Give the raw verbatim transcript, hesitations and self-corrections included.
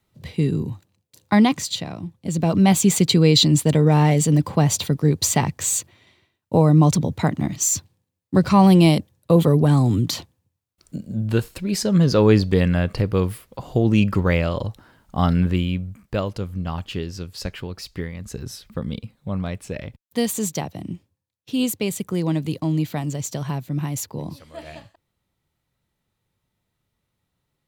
poo. Our next show is about messy situations that arise in the quest for group sex, or multiple partners. We're calling it Overwhelmed. The threesome has always been a type of holy grail on the belt of notches of sexual experiences for me, one might say. This is Devin. He's basically one of the only friends I still have from high school.